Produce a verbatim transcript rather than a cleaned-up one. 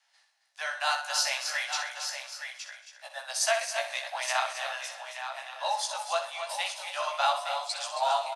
They're not the same creature, the same creature. And then the second thing they point out is most of what you think you know about things is wrong.